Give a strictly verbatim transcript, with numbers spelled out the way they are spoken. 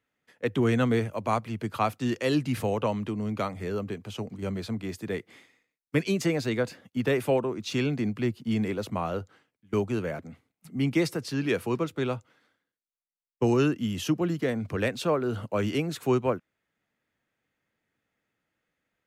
at du ender med at bare blive bekræftet i alle de fordomme, du nu engang havde om den person, vi har med som gæst i dag. Men en ting er sikkert. I dag får du et sjældent indblik i en ellers meget lukket verden. Min gæst er tidligere fodboldspiller, både i Superligaen, på landsholdet og i engelsk fodbold.